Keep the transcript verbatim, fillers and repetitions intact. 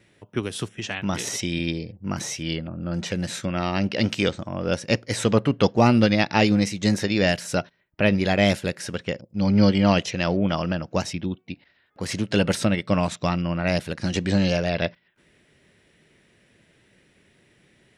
più che sufficienti. Ma sì, ma sì, non, non c'è nessuna, anche, anch'io sono, e, e soprattutto quando ne hai un'esigenza diversa, prendi la reflex, perché ognuno di noi ce n'è una, o almeno quasi tutti, quasi tutte le persone che conosco hanno una reflex, non c'è bisogno di avere